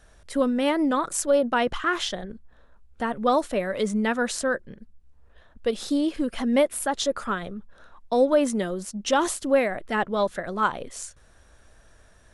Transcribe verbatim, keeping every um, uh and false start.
To a man not swayed by passion, that welfare is never certain. But he who commits such a crime always knows just where that welfare lies.